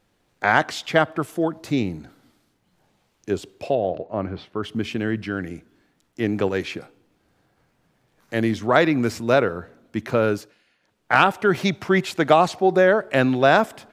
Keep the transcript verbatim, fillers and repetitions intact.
Acts chapter fourteen is Paul on his first missionary journey in Galatia. And he's writing this letter because after he preached the gospel there and left,